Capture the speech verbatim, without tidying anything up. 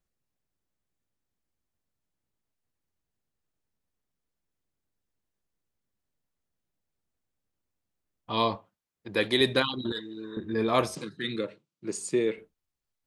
اه، ده الجيل الذهبي لل- للارسنال فينجر للسير.